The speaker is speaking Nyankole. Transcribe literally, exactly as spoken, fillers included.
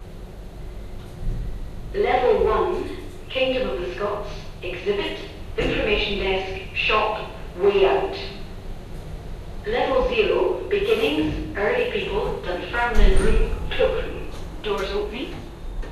Level one, Kingdom of the Scots, Exhibit, Information Desk, Shop, Way Out. Level zero, Beginnings, Early People, Dunfermline Room, Cloakroom. Doors opening.